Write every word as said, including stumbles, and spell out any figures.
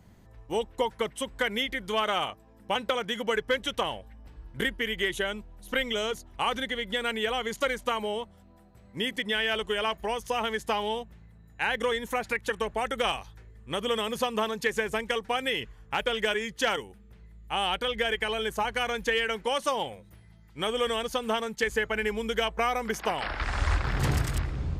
ఒక్కొక్క చుక్క నీటి ద్వారా పంటల దిగుబడి పెంచుతాం. డ్రిప్ ఇరిగేషన్, స్ప్రింక్లర్స్, ఆధునిక విజ్ఞానాన్ని ఎలా విస్తరిస్తామో, నీతి న్యాయాలకు ఎలా ప్రోత్సాహం ఇస్తామో, ఆగ్రో ఇన్ఫ్రాస్ట్రక్చర్తో పాటుగా నదులను అనుసంధానం చేసే సంకల్పాన్ని అటల్ గారు ఇచ్చారు. ఆ అటల్ గారి కలల్ని సాకారం చేయడం కోసం నదులను అనుసంధానం చేసే పనిని ముందుగా ప్రారంభిస్తాం.